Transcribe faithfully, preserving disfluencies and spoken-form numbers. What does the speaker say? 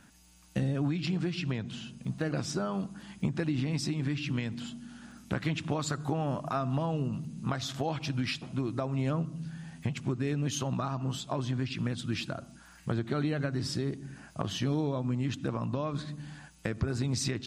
é, o I de investimentos, integração, inteligência e investimentos, para que a gente possa, com a mão mais forte do, do, da União, a gente poder nos somarmos aos investimentos do Estado. Mas eu quero lhe agradecer ao senhor, ao ministro Lewandowski, é, pelas iniciativas